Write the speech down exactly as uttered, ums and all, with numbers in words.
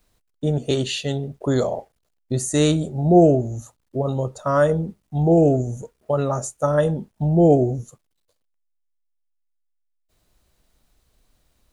in Haitian Creole. You say move one more time, move one last time, move.